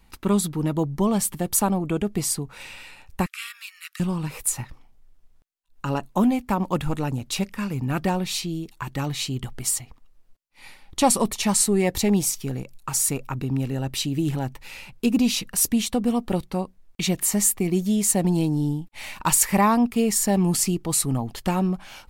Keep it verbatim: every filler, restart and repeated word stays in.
prosbu nebo bolest vepsanou do dopisu, také mi nebylo lehce. Ale oni tam odhodlaně čekali na další a další dopisy. Čas od času je přemístili, asi aby měli lepší výhled, i když spíš to bylo proto, že cesty lidí se mění a schránky se musí posunout tam,